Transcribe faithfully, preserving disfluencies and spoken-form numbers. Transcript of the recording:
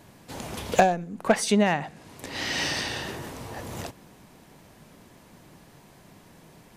um, questionnaire.